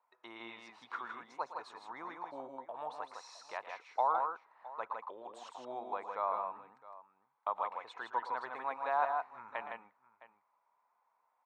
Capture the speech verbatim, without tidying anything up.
is he creates like this really cool, almost like sketch art, like like old school, like um, of like history books and everything like that, and and.